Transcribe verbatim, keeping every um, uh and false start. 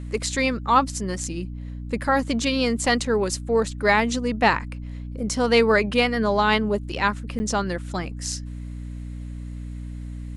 With extreme obstinacy, the Carthaginian center was forced gradually back until they were again in a line with the Africans on their flanks.